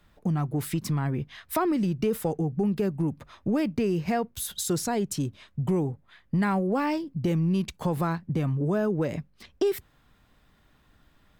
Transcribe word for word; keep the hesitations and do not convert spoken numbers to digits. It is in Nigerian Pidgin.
una go fit marry. Family dey for ogbonge group wey dey help society grow. Na why dem need cover dem well well. If